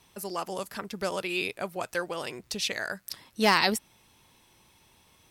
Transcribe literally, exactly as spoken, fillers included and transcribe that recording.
as a level of comfortability of what they're willing to share. Yeah, I was